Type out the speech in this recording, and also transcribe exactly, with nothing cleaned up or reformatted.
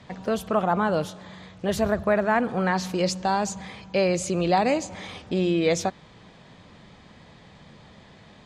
Actos programados. No se recuerdan unas fiestas eh, similares y eso